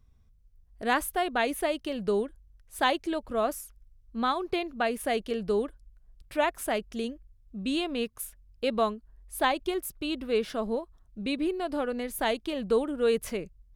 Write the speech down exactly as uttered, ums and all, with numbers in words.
রাস্তায় বাইসাইকেল দৌড়, cyclo cross, mountain bicycle দৌড়, ট্র্যাক সাইক্লিং, বিএমএক্স এবং সাইকেল স্পিডওয়ে সহ বিভিন্ন ধরনের সাইকেল দৌড় রয়েছে।